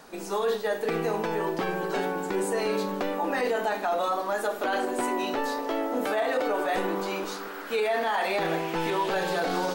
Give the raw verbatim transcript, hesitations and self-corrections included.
Hoje, dia trinta e um de outubro de dois mil e dezesseis, o mês já está acabando, mas a frase é a seguinte: um velho provérbio diz que é na arena que o gladiador